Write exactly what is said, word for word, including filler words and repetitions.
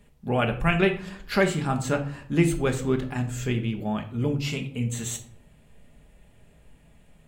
Ryder Prangley, Tracy Hunter, Liz Westwood and Phoebe White launching into